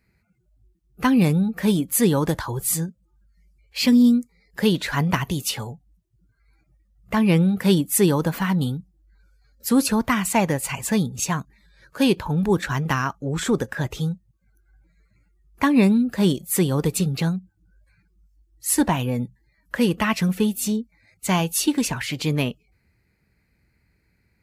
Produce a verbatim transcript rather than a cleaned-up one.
当人可以自由地投资，声音可以传达地球；当人可以自由地发明，足球大赛的彩色影像可以同步传达无数的客厅；当人可以自由地竞争，四百人可以搭乘飞机在七个小时之内